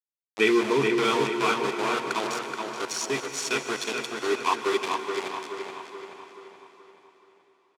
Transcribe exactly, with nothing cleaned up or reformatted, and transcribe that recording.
They were both well by one culture, six separate operating operating operating.